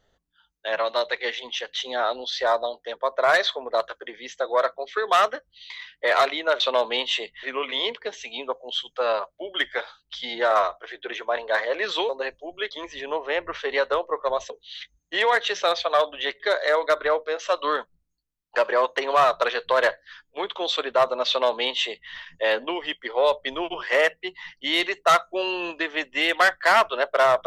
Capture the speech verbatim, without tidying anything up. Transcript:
Era uma data que a gente já tinha anunciado há um tempo atrás, como data prevista, agora confirmada. É, ali nacionalmente, Vila Olímpica, seguindo a consulta pública que a Prefeitura de Maringá realizou, da República, quinze de novembro, feriadão, proclamação. E o artista nacional do dia é o Gabriel Pensador. Gabriel tem uma trajetória muito consolidada nacionalmente é, no hip hop, no rap, e ele está com um D V D marcado, né, para